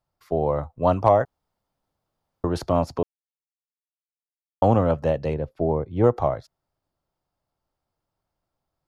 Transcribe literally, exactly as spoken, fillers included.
for one part, you're responsible owner of that data for your parts.